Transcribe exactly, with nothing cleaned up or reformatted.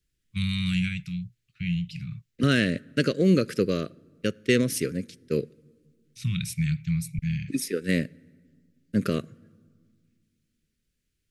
ああ、意外と雰囲気が。はい。なんか音楽とかやってますよね、きっと。そうですね、やってますね。ですよね。なんか、